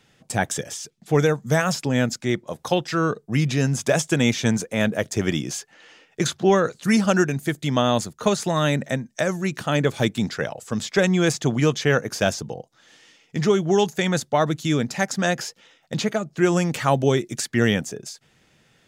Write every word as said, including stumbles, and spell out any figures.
Texas, for their vast landscape of culture, regions, destinations, and activities. Explore three hundred fifty miles of coastline and every kind of hiking trail, from strenuous to wheelchair accessible. Enjoy world-famous barbecue and Tex-Mex, and check out thrilling cowboy experiences.